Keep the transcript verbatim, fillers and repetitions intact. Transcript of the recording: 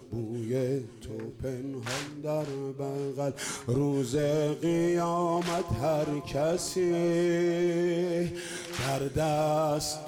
بوی تو پنهان در بغل، روز قیامت هر کسی در دست